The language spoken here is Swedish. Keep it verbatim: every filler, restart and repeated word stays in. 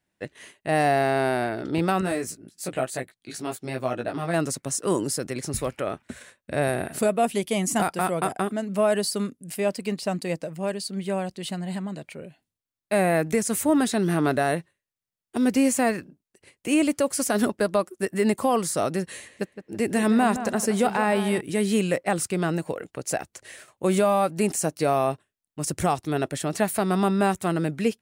Eh, min man har ju såklart säkert liksom haft med var det där. Man var ändå så pass ung så det är liksom svårt att... Eh... Får jag bara flika in snabbt och ah, fråga? Ah, ah. Men vad är det som, för jag tycker det är intressant att veta, vad är det som gör att du känner dig hemma där, tror du? Eh, det som får mig känna mig hemma där, ja men det är så här... Det är lite också så här uppe bak, det Nicole sa, det, det, det, det här möten, alltså jag är ju, jag gillar, älskar ju människor på ett sätt. Och jag, det är inte så att jag måste prata med en person och träffa, men man möter varandra med blick